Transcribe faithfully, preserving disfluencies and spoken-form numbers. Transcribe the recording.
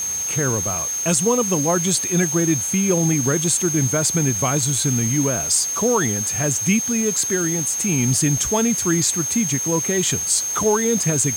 care about. As one of the largest integrated fee-only registered investment advisors in the U S, Corient has deeply experienced teams in twenty-three strategic locations. Corient has